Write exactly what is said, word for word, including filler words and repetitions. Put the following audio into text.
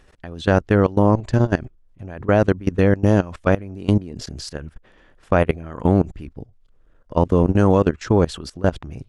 I was out there a long time, and I'd rather be there now fighting the Indians instead of fighting our own people, although no other choice was left me.